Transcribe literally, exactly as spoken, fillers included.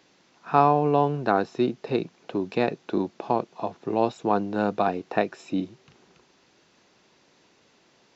how long does it take to get to Port of Lost Wonder by taxi